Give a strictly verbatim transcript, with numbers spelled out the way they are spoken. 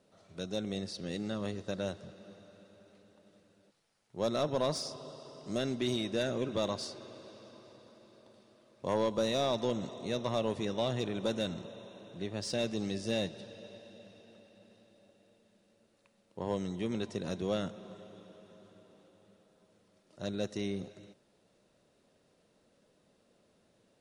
بدل من اسم إن وهي ثلاثة. والأبرص من به داء البرص، وهو بياض يظهر في ظاهر البدن لفساد المزاج، وهو من جملة الأدواء التي